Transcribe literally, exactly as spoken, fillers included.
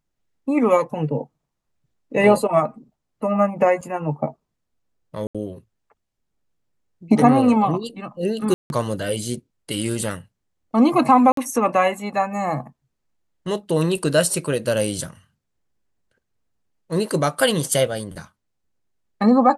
ビールは今度、栄養素お、はどんなに大事なのか。あお。ビタミンにでも、おに、もいろ、お肉うん。とかも大事って言うじゃん。お肉、タンパク質が大事だね。もっとお肉出してくれたらいいじゃん。お肉ばっかりにしちゃえばいいんだ。お肉ばっ